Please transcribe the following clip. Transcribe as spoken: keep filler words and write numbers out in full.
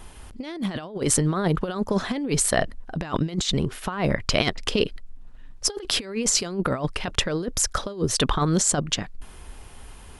Nan had always in mind what Uncle Henry said about mentioning fire to Aunt Kate, so the curious young girl kept her lips closed upon the subject.